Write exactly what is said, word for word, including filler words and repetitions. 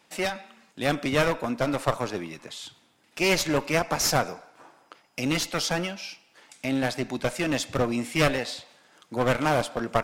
Le han pillado contando fajos de billetes. ¿Qué es lo que ha pasado en estos años en las diputaciones provinciales gobernadas por el Partido